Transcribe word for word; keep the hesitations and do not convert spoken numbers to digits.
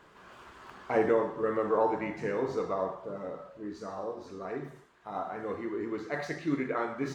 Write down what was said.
I don't remember all the details about uh, Rizal's life. Uh, I know he, he was executed on this